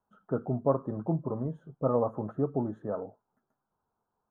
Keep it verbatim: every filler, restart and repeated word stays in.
que comportin compromís per a la funció policial.